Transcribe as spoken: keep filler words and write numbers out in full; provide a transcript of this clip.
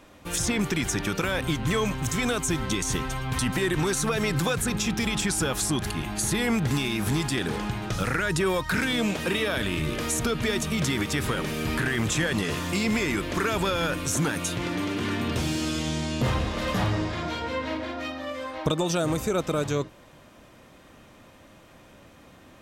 В семь тридцать утра и днем в двенадцать десять. Теперь мы с вами двадцать четыре часа в сутки, семь дней в неделю. Радио Крым Реалии сто пять и девять эф эм. Крымчане имеют право знать. Продолжаем эфир от радио